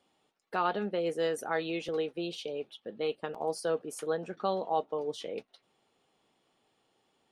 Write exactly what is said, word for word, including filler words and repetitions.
Garden vases are usually V-shaped, but they can also be cylindrical or bowl-shaped.